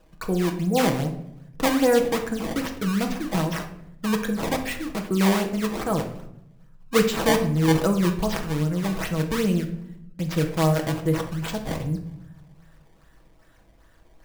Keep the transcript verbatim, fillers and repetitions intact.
called moral, can therefore consist in nothing else than the conception of law in itself, which certainly is only possible in a rational being, in so far as this conception